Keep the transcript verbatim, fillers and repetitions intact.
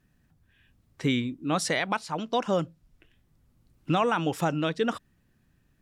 thì nó sẽ bắt sóng tốt hơn. Nó là một phần thôi chứ nó